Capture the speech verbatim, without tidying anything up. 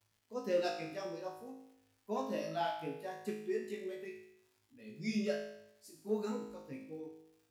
có thể là kiểm tra mười lăm phút, có thể là kiểm tra trực tuyến trên máy tính để ghi nhận sự cố gắng của các thầy cô